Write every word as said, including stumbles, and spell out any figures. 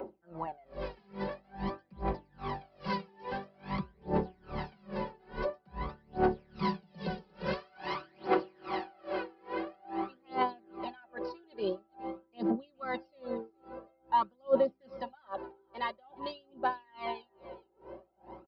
women. Blow this system up, and I don't mean by